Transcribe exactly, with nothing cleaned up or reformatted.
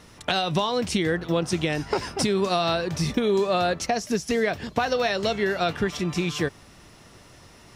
Uh, volunteered once again to uh, to uh, test this theory out. By the way, I love your uh, Christian T-shirt.